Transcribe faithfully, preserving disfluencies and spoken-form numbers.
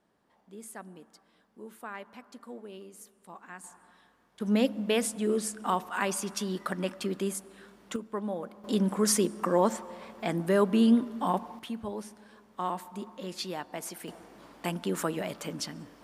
This summit will find practical ways for us to make best use of I C T connectivities to promote inclusive growth and well-being of peoples of the Asia Pacific. Thank you for your attention.